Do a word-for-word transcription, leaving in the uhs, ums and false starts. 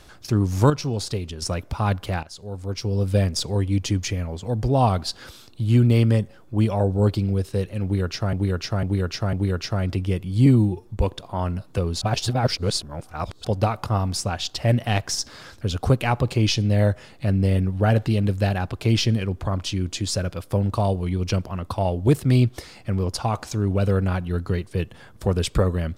through virtual stages like podcasts or virtual events or YouTube channels or blogs. You name it, we are working with it, and we are trying, we are trying, we are trying, we are trying to get you booked on those. dot com slash ten X. There's a quick application there, and then right at the end of that application, it'll prompt you to set up a phone call where you'll jump on a call with me, and we'll talk through whether or not you're a great fit for this program.